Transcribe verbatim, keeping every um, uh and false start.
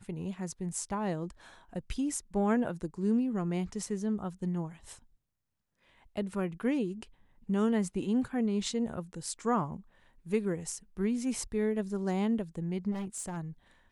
symphony has been styled a piece born of the gloomy romanticism of the North. Edvard Grieg, known as the incarnation of the strong, vigorous, breezy spirit of the land of the midnight sun,